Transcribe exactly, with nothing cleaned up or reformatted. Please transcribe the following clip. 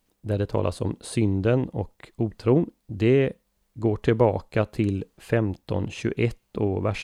där det talas om synden och otron, det går tillbaka till femton tjugoett och vers